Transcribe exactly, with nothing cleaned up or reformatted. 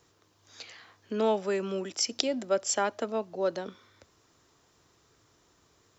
новые мультики двадцатого года